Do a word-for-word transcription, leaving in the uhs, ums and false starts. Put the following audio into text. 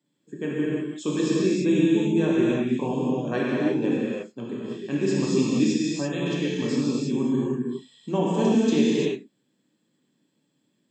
If you can get, so basically the input we are getting from right to left. Okay, and this machine, this finite state machine is able to. Now first check